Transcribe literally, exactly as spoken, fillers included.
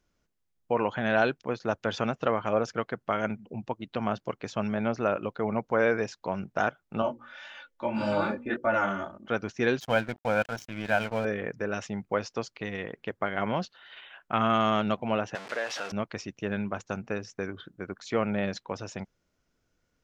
Por lo general, pues las personas trabajadoras creo que pagan un poquito más porque son menos la- lo que uno puede descontar, ¿no? Como Ajá. decir, para reducir el sueldo y poder recibir algo de, de los impuestos que, que pagamos. Ah, no como las empresas, ¿no? Que sí tienen bastantes dedu- deducciones, cosas en